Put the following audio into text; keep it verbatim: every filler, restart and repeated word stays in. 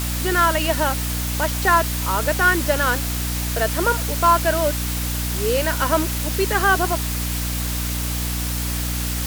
भोजनालयः पश्चात् आगतान् जनान् प्रथमम् उपाकरोत्, येन अहं कुपितः अभवम्।